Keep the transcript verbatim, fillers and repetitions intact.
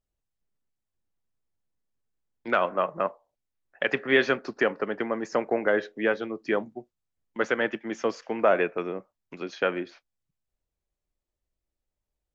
Não, não, não. É tipo viajante do tempo. Também tem uma missão com um gajo que viaja no tempo, mas também é tipo missão secundária, tá a ver? Não sei se já viste.